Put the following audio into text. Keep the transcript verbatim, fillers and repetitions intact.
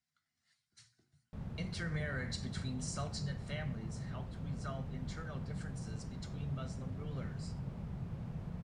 Intermarriage between Sultanate families helped resolve internal differences between Muslim rulers.